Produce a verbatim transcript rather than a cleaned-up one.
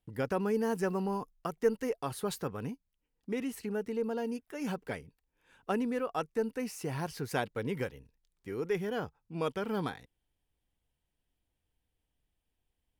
गत महिना जब म अत्यन्तै अस्वस्थ बनेँ, मेरी श्रीमतीले मलाई निकै हप्काइन् अनि मेरो अत्यन्तै स्याहारसुसार पनि गरिन्। त्यो देखेर म त रमाएँ।